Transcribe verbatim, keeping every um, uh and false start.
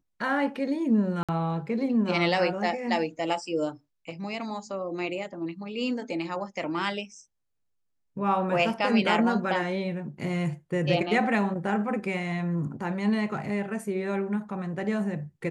Ay, qué lindo, qué lindo. Tiene la La verdad vista, la que, vista a la ciudad. Es muy hermoso, Mérida también es muy lindo, tienes aguas termales, wow, me puedes estás caminar tentando para montaña, ir. Este, te quería tiene, preguntar porque mm, también he, co- he recibido algunos comentarios de que